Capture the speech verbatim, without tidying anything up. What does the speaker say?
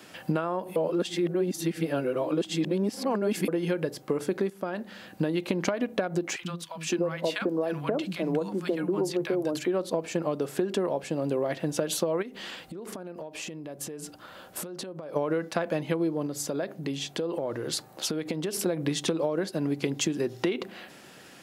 Now let's see three hundred. Let's see here. That's perfectly fine. Now you can try to tap the three dots option right here, and what you can do over here, once you tap the three dots option or the filter option on the right hand side, sorry, you'll find an option that says filter by order type, and here we want to select digital orders. So we can just select digital orders and we can choose a date.